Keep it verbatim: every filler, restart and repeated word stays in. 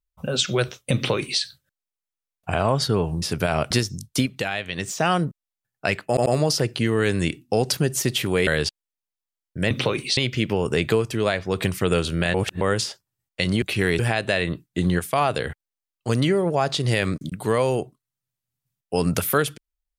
with employees. I also, it's about just deep diving. It sounds like almost like you were in the ultimate situation. Whereas many employees, many people, they go through life looking for those mentors, and you curious, you had that in, in your father. When you were watching him grow, well, the first